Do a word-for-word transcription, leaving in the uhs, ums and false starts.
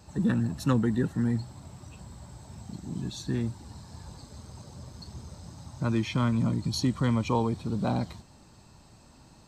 Again, it's no big deal for me. You can just see how they shine. You know, you can see pretty much all the way to the back.